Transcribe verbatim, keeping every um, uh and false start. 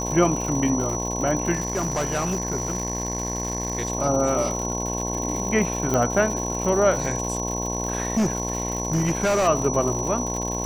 Biliyor musun bilmiyorum. Ben çocukken bacağımı kırdım. Ee, geçti zaten. Sonra evet. bilgisayar aldı bana babam.